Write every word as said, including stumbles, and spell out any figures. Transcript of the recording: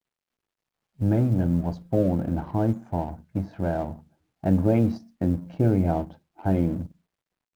Maimon was born in Haifa, Israel, and raised in Kiryat Haim.